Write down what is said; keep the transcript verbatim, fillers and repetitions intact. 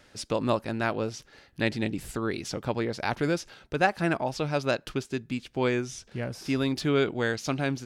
Spilt Milk, and that was nineteen ninety-three, so a couple years after this. But that kind of also has that Twisted Beach Boys yes. feeling to it, where sometimes